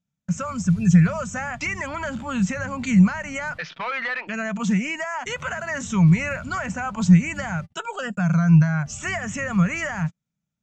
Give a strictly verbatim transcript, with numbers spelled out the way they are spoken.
Son se pone celosa, tienen unas pulseras con Killmaria, spoiler, gana poseída, y para resumir, no estaba poseída, tampoco de parranda, se hacía de morida.